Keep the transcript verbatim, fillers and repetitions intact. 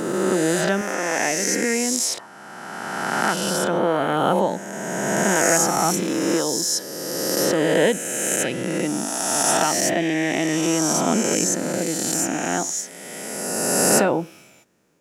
the wisdom I've experienced. So whole. And that recipe feels so good. It's like you can stop spending your energy in this one place and put it into something else. So